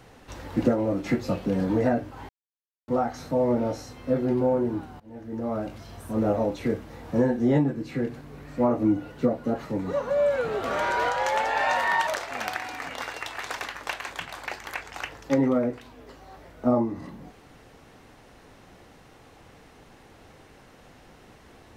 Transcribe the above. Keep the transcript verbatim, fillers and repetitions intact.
We've done a lot of trips up there, and we had blacks following us every morning and every night on that whole trip. And then at the end of the trip, one of them dropped that for me. Anyway, um,